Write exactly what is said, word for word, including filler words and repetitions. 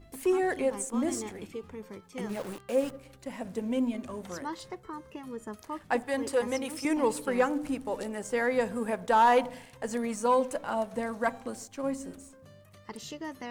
Fear its mystery, and yet we ache to have dominion over it. Smash the pumpkin with a poke. I've been to many funerals for young people in this area who have died as a result of their reckless choices.